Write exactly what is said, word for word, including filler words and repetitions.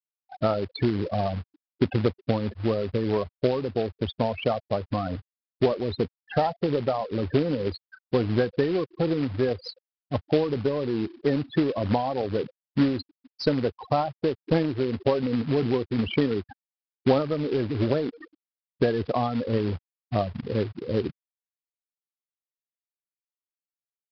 uh, to um, get to the point where they were affordable for small shops like mine. What was attractive about Lagunas was that they were putting this affordability into a model that used some of the classic things that are important in woodworking machinery. One of them is weight that is on a, uh, a, a